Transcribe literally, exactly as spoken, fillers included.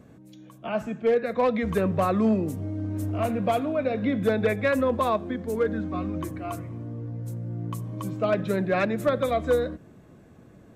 As he pay, they can't give them balloon. And the balloon when they give them, they get number of people where this balloon they carry. To start joining them. And in front of us say,